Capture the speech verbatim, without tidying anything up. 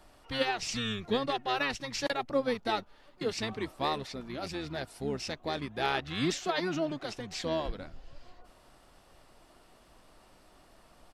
É assim, quando aparece tem que ser aproveitado. E eu sempre falo, Sandrinho, às vezes não é força, é qualidade. Isso aí o João Lucas tem de sobra.